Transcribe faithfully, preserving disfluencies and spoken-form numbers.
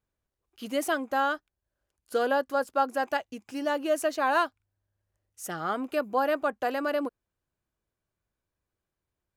कितें सांगता? चलत वचपाक जाता इतली लागीं आसा शाळा? सामकें बरें पडटलें मरे म्हज्या